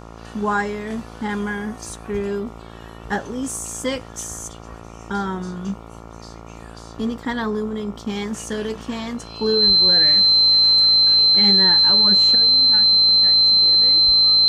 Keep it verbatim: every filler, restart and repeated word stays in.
wire, hammer, screw, at least six um, any kind of aluminum cans, soda cans, glue, and glitter. And uh, I will show you how to put that together.